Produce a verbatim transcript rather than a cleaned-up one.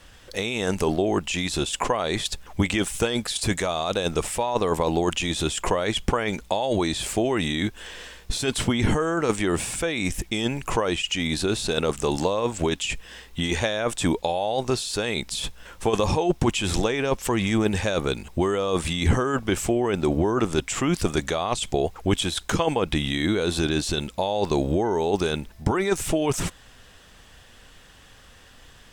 and the Lord Jesus Christ. We give thanks to God and the Father of our Lord Jesus Christ, praying always for you, since we heard of your faith in Christ Jesus and of the love which ye have to all the saints, for the hope which is laid up for you in heaven, whereof ye heard before in the word of the truth of the gospel, which is come unto you as it is in all the world, and bringeth forth